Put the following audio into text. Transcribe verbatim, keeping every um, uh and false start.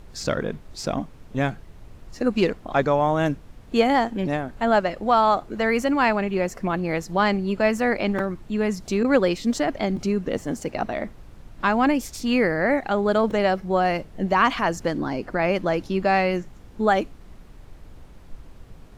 started. So, yeah. So beautiful. I go all in. Yeah. Yeah. I love it. Well, the reason why I wanted you guys to come on here is, one, you guys are in, you guys do relationship and do business together. I want to hear a little bit of what that has been like, right? Like you guys, like,